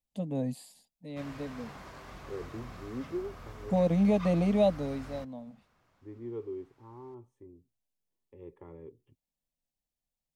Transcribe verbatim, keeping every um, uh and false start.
dois. I M D B. É, do Google. Coringa Delírio A dois é o nome. Delírio A dois. Ah, sim. É, cara,